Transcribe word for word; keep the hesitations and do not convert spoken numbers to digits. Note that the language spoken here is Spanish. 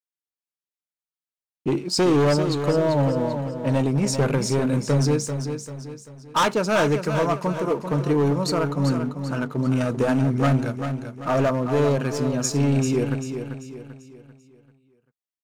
Y, sí, digamos como en el inicio recién, entonces, ah, ya sabes de qué forma contribuimos a la, comun a la comunidad de anime manga. Hablamos de reseñas y